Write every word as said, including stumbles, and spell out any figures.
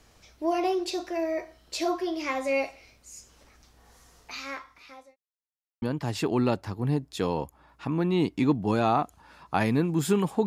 Warning: choker, choking hazard. 하, hazard. 다시 올라타곤 했죠. 한문이 이거 뭐야? 아이는 무슨 혹